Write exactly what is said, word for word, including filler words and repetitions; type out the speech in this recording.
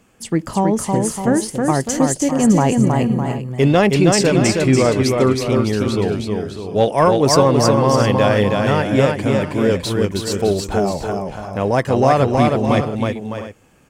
recalls, recalls his first, first artistic, artistic enlightenment. enlightenment. In nineteen seventy-two, I was thirteen years old. While art was on my mind, I had not yet come to grips with its full power. Now, like a lot of people might